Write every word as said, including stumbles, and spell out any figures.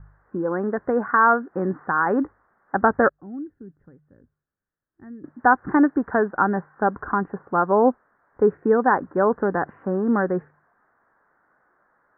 feeling that they have inside about their own food choices. And that's kind of because on a subconscious level, they feel that guilt or that shame, or they